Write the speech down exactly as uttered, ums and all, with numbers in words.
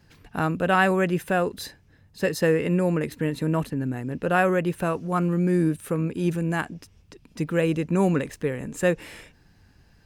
Um, but I already felt, so, so in normal experience, you're not in the moment, but I already felt one removed from even that d- degraded normal experience. So